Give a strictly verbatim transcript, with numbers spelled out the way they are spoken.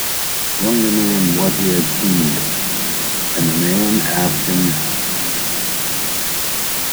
telling the man what he had seen, and the man asked him,